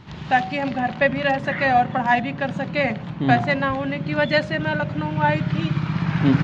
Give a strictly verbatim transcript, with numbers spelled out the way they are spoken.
ताकि हम घर पे भी रह सके और पढ़ाई भी कर सके। पैसे ना होने की वजह से मैं लखनऊ आई थी।